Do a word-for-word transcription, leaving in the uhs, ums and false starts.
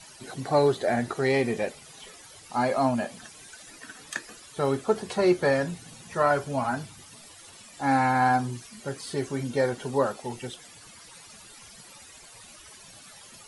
composed and created it. I own it. So we put the tape in, drive one, and let's see if we can get it to work. We'll just